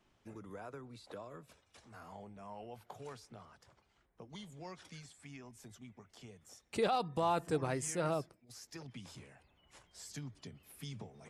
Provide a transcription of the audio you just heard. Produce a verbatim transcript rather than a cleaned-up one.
You would rather we starve? No, no, of course not. But we've worked these fields since we were kids. क्या बात है भाई साहब? We'll still be here, stooped and feeble like